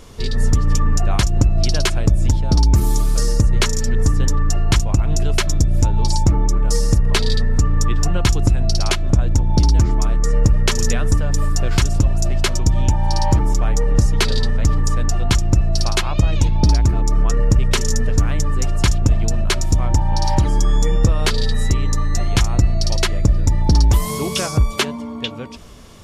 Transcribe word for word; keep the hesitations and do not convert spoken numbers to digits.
lebenswichtigen Daten jederzeit sicher und zuverlässig geschützt sind vor Angriffen, Verlust oder Missbrauch. Mit hundert Prozent Datenhaltung in der Schweiz, modernster Verschlüsselungstechnologie und zwei hochsicheren Rechenzentren verarbeitet Backup One täglich dreiundsechzig Millionen Anfragen und schützt über zehn Milliarden Objekte. So garantiert der Wirtschaft